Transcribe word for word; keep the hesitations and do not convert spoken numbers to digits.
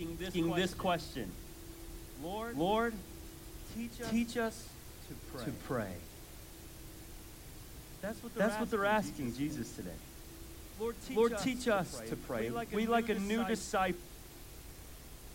asking this question. Lord, Lord, teach us, teach us to pray. To pray. That's what they're, That's asking, what they're asking Jesus, Jesus today. Lord, teach, Lord, us, teach us to pray. To pray. We like a, we new, like a new disciple.